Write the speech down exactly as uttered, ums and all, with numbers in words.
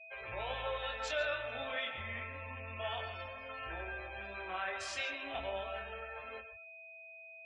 我將會遠望霧霾星海。